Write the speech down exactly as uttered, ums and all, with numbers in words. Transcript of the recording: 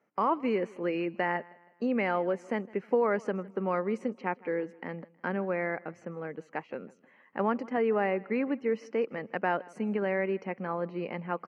obviously that email was sent before some of the more recent chapters and unaware of similar discussions. I want to tell you I agree with your statement about singularity technology and how